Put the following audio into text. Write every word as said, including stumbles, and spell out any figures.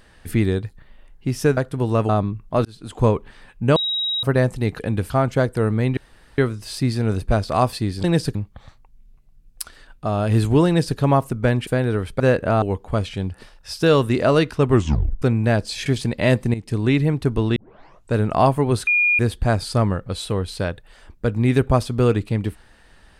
defeated. He said, "Respectable level." Um, I'll just, just quote: "No one offered Anthony and to contract the remainder of the season or this past offseason. Uh, his willingness to come off the bench defended a respect that uh, were questioned. Still, the L A Clippers, the Nets, Tristan Anthony to lead him to believe that an offer was this past summer," a source said, but neither possibility came to